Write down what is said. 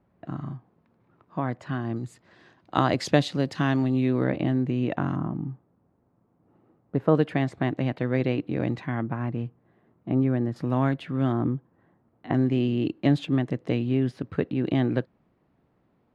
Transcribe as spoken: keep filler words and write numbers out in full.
uh, hard times, uh, especially a time when you were in the, um, before the transplant, they had to radiate your entire body, and you're in this large room, and the instrument that they used to put you in looked